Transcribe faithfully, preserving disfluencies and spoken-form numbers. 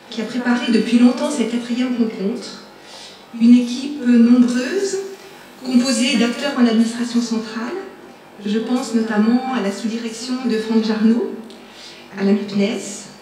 qui a préparé depuis longtemps cette quatrième rencontre. Une équipe nombreuse, composée d'acteurs en administration centrale. Je pense notamment à la sous-direction de Franck Jarnot, à la M I P N E S,